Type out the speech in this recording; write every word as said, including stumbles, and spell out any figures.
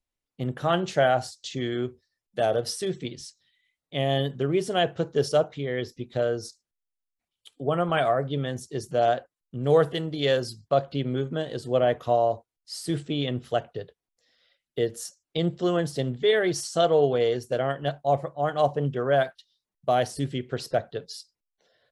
in contrast to that of Sufis. And the reason I put this up here is because one of my arguments is that North India's Bhakti movement is what I call Sufi inflected. It's influenced in very subtle ways that aren't, aren't often direct by Sufi perspectives.